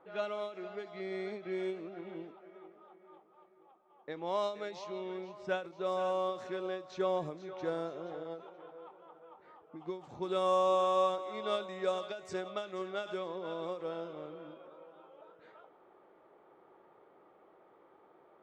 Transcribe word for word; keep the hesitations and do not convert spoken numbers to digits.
قرار بگیریم امامشون سر داخل چاه میکرد، میگفت خدا اینا لیاقت منو ندارن.